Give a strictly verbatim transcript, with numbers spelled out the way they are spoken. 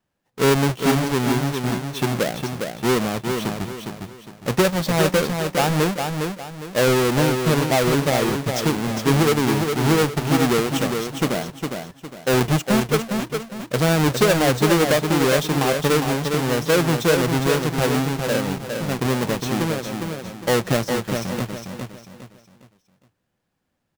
med kendte meningsfulde tilværelse. Det er jo meget positivt. Og derfor så har jeg i dag gang med, og nu kan du bare hjælpe dig i trin. Det hører du jo. Det hører du på Gitte Jørgensen. Og du skulle, og så har jeg noteret mig til det, og godt fordi jeg også er meget privat menneske, men jeg har stadig noteret mig, at du er til Karoline, man kan nemlig godt sige, og Kerstin Christian.